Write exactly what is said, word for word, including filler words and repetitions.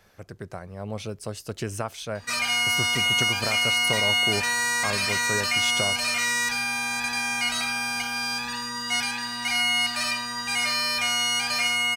te pytanie, a może coś, co cię zawsze, po prostu do czego wracasz co roku albo co jakiś czas?